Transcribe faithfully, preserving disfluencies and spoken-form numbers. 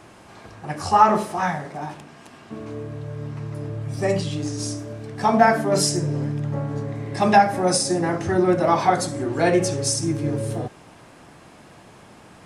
and a cloud of fire, God. Thank you, Jesus. Come back for us soon, Lord. Come back for us soon. I pray, Lord, that our hearts will be ready to receive you in full.